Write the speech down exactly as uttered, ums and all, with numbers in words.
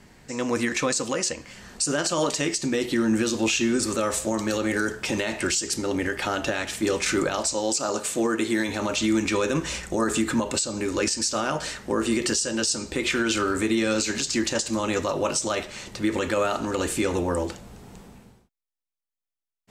them with your choice of lacing. So that's all it takes to make your invisible shoes with our four millimeter Connect or six millimeter Contact Feel True outsoles. I look forward to hearing how much you enjoy them, or if you come up with some new lacing style, or if you get to send us some pictures or videos or just your testimonial about what it's like to be able to go out and really feel the world.